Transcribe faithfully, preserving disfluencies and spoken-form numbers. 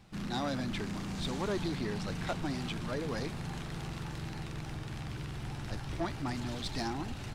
Now I've entered one. So what I do here is I cut my engine right away. I point my nose down.